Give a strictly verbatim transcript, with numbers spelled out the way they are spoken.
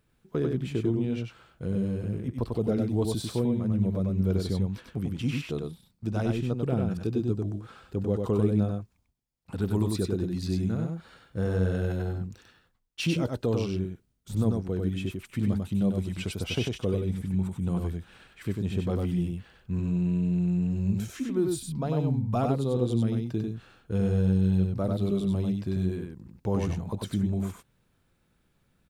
Pojawili się również e, i podkładali głosy swoim animowanym wersjom. Mówię, dziś to wydaje się naturalne. Wtedy to, był, to była kolejna rewolucja telewizyjna. E, ci aktorzy znowu pojawili się w filmach kinowych i przez te sześć kolejnych filmów kinowych świetnie się bawili. Mm, filmy mają bardzo rozmaity, e, bardzo rozmaity poziom. Od filmów